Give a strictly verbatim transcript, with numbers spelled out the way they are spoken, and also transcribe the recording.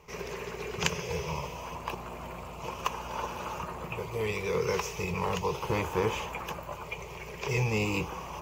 But there you go, that's the marbled crayfish in the